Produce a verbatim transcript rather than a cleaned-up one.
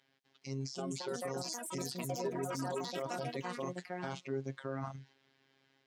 In some circles, it is considered the most authentic book after the Quran.